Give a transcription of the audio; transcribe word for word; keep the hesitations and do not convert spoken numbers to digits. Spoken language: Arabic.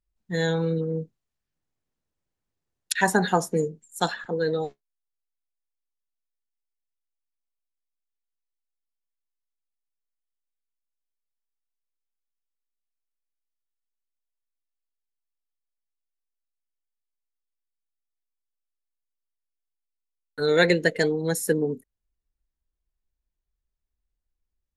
أم، حسن حسني، صح، الله ينور. الراجل ده كان ممثل ممتاز.